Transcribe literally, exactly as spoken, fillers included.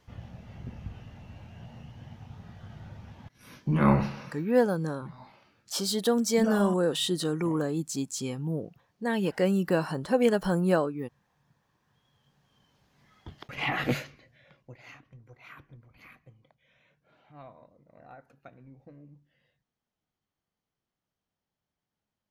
No. 个月了呢。其实中间呢， No. 我有试着录了一集节目，那也跟一个很特别的朋友远。What happened? What happened? What happened? What happened? Oh no, I have to find a new home.